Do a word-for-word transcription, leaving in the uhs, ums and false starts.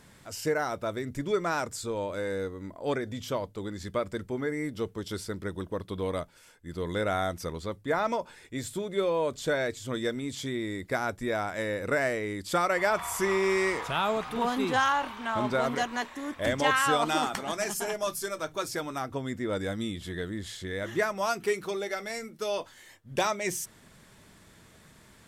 Serata ventidue marzo, eh, ore diciotto, quindi si parte il pomeriggio, poi c'è sempre quel quarto d'ora di tolleranza, lo sappiamo. In studio c'è, ci sono gli amici Katia e Ray. Ciao ragazzi! Ciao a tutti! Buongiorno, buongiorno, buongiorno a tutti! È emozionato, ciao. Non essere emozionato, qua siamo una comitiva di amici, capisci? E abbiamo anche in collegamento da Messina.